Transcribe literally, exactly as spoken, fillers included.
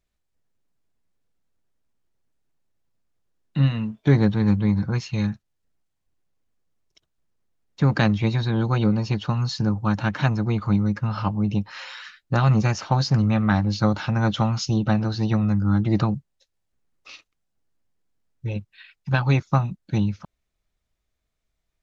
嗯，对的，对的，对的，而且就感觉就是如果有那些装饰的话，它看着胃口也会更好一点。然后你在超市里面买的时候，它那个装饰一般都是用那个绿豆，对，一般会放，对，